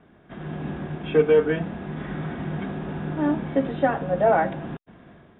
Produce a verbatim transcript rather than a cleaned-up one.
Should there be? Well, it's just a shot in the dark.